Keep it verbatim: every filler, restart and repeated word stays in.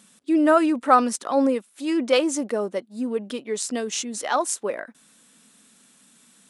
You know you promised only a few days ago that you would get your snowshoes elsewhere.